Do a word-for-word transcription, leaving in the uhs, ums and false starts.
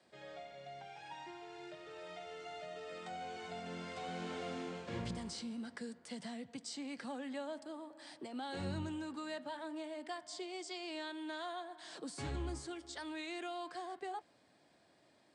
비단치 마 끝에 달빛이 걸려도 내 마음은 누구의 방에 갇히지 않아. 웃음은 술잔 위로 가볍